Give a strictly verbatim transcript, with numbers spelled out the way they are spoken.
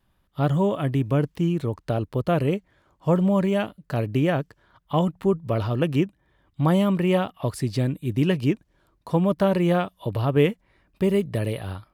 ᱟᱨᱦᱚᱸ ᱟᱹᱰᱤ ᱵᱟᱹᱲᱛᱤ ᱨᱚᱠᱛᱟᱞᱯᱚᱛᱟᱨᱮ ᱦᱚᱲᱢᱚ ᱨᱮᱭᱟᱜ ᱠᱟᱨᱰᱤᱭᱟᱠ ᱟᱣᱩᱴᱯᱩᱴ ᱵᱟᱲᱦᱟᱣ ᱞᱟᱹᱜᱤᱫ ᱢᱟᱭᱟᱢ ᱨᱮᱭᱟᱜ ᱚᱠᱥᱤᱡᱮᱱ ᱤᱫᱤ ᱞᱟᱹᱜᱤᱫ ᱠᱷᱚᱢᱚᱛᱟ ᱨᱮᱭᱟᱜ ᱚᱵᱷᱟᱵᱽ ᱮ ᱯᱮᱨᱮᱡ ᱫᱟᱲᱮᱭᱟᱜᱼᱟ ᱾